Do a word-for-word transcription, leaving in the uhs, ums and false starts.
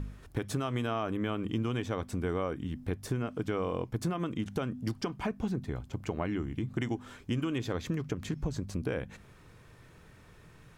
베트남이나 아니면 인도네시아 같은 데가 이 베트남 저 베트남은 일단 육 점 팔 퍼센트예요. 접종 완료율이. 그리고 인도네시아가 십육 점 칠 퍼센트인데